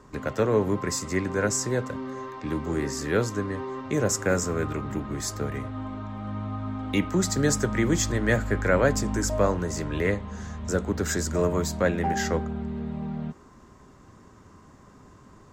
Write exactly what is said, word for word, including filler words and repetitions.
для которого вы просидели до рассвета, любуясь звездами и рассказывая друг другу истории. И пусть вместо привычной мягкой кровати ты спал на земле, закутавшись головой в спальный мешок,